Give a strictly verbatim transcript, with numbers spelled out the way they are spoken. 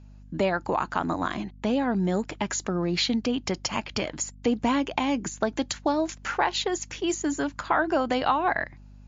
their guac on the line. They are milk expiration date detectives. They bag eggs like the twelve precious pieces of cargo they are.